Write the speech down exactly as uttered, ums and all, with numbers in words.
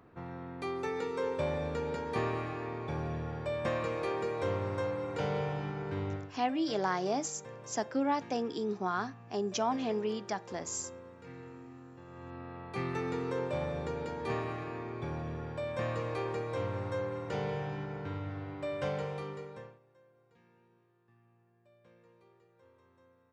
Harry Elias, Sakura Teng Yinghua, and John Henry Douglas.